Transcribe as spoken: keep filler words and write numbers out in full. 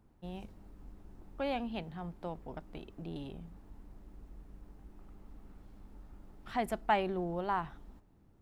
นี้ก็ยังเห็นทำตัวปกติดีใครจะไปรู้ล่ะ